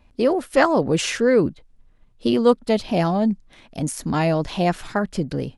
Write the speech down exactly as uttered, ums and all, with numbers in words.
The old fellow was shrewd. He looked at Helen and smiled half-heartedly.